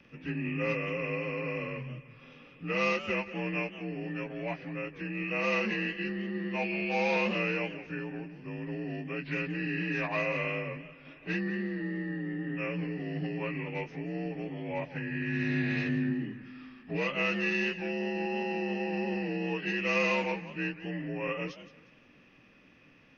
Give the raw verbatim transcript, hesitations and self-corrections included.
الله لا تقنطوا من رحمة الله إن الله يغفر الذنوب جميعا إنه هو الغفور الرحيم وأنيبوا إلى ربكم وأسلموا